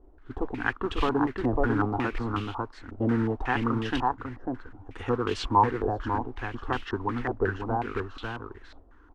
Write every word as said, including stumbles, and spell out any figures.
He took an active part in the campaign on the Hudson, and in the attack on Trenton, at the head of a small detachment, he captured one of the British batteries.